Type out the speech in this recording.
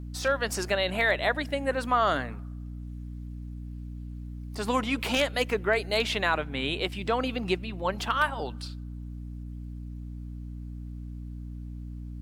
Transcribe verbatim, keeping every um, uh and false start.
servants is going to inherit everything that is mine. He says, Lord, you can't make a great nation out of me if you don't even give me one child.